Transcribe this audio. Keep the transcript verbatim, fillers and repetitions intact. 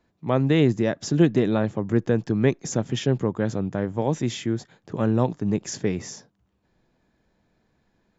Monday is the absolute deadline for Britain to make sufficient progress on divorce issues to unlock the next phase